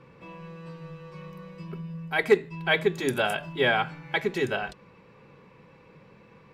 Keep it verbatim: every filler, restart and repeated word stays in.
I could I could do that. Yeah, I could do that.